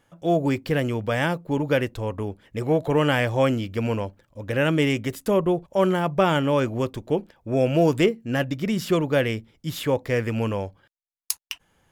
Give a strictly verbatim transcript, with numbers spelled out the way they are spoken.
ũgwĩkĩra nyũmba yaku ũrugarĩ tondũ nĩ gũkorwo na heho nyingĩ mũno. Ongerera mĩrĩngĩti tondũ ona mbaa no ĩgwe ũtukũ wa ũmũthĩ na digrii cia ũrugarĩ icoke thĩ mũno.